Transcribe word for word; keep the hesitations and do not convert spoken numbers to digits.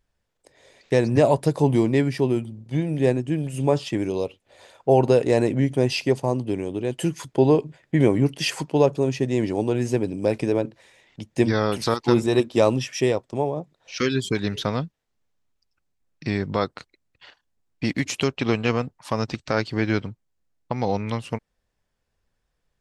Yani ne atak oluyor ne bir şey oluyor. Dün, yani dümdüz maç çeviriyorlar. Orada yani büyük ihtimalle şike falan da dönüyordur. Yani Türk futbolu bilmiyorum. Yurt dışı futbolu hakkında bir şey diyemeyeceğim. Onları izlemedim. Belki de ben gittim Ya Türk futbolu zaten izleyerek yanlış bir şey yaptım ama şöyle söyleyeyim sana. Ee, bak, bir üç dört yıl önce ben fanatik takip ediyordum. Ama ondan sonra